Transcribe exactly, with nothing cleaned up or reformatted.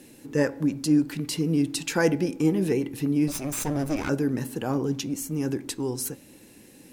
that we do continue to try to be innovative in using some of the other methodologies and the other tools that